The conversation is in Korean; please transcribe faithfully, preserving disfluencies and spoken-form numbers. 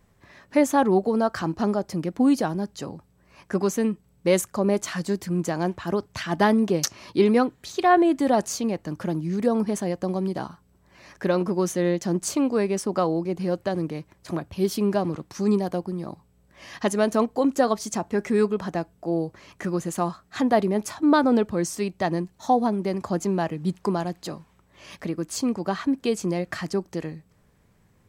회사 로고나 간판 같은 게 보이지 않았죠. 그곳은 매스컴에 자주 등장한 바로 다단계, 일명 피라미드라 칭했던 그런 유령 회사였던 겁니다. 그런 그곳을 전 친구에게 속아 오게 되었다는 게 정말 배신감으로 분이 나더군요. 하지만 전 꼼짝없이 잡혀 교육을 받았고 그곳에서 한 달이면 천만 원을 벌 수 있다는 허황된 거짓말을 믿고 말았죠. 그리고 친구가 함께 지낼 가족들을